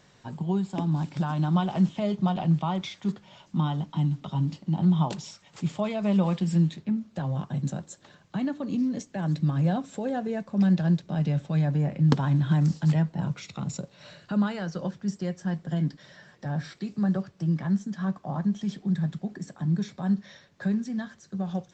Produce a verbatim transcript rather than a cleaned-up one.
Mal größer, mal kleiner, mal ein Feld, mal ein Waldstück, mal ein Brand in einem Haus. Die Feuerwehrleute sind im Dauereinsatz. Einer von ihnen ist Bernd Meyer, Feuerwehrkommandant bei der Feuerwehr in Weinheim an der Bergstraße. Herr Meyer, so oft wie es derzeit brennt, da steht man doch den ganzen Tag ordentlich unter Druck, ist angespannt. Können Sie nachts überhaupt